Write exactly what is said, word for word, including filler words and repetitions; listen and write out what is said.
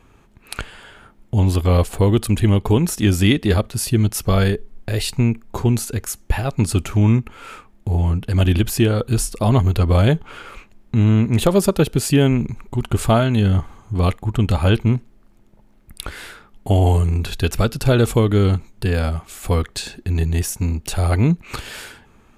unserer Folge zum Thema Kunst. Ihr seht, ihr habt es hier mit zwei echten Kunstexperten zu tun und Emma die Lipsia ist auch noch mit dabei. Ich hoffe, es hat euch bis hierhin gut gefallen, ihr wart gut unterhalten. Und der zweite Teil der Folge, der folgt in den nächsten Tagen.